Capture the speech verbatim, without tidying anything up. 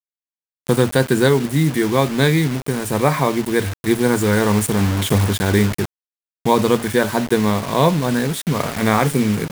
الفترة بتاعة التزاوج دي بيوجعوا دماغي، ممكن أسرّحها وأجيب غيرها، أجيب غيرها صغيّرة مثلًا شهر، شهرين كده، وأقعد أربّي فيها لحد ما آه، ما أنا يا باشا ما أنا عارف إن